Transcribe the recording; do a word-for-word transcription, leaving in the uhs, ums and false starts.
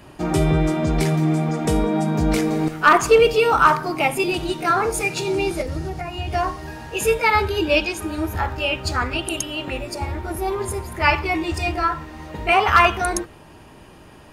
आज की वीडियो आपको कैसी लगी कमेंट सेक्शन में ज़रूर बताइएगा। इसी तरह की लेटेस्ट न्यूज़ अपडेट जानने के लिए मेरे चैनल को ज़रूर सब्सक्राइब कर लीजिएगा। Bell icon